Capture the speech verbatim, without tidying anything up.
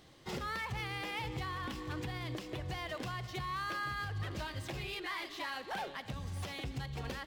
My head down, and then you better watch out. I'm gonna scream and shout. I don't say much when I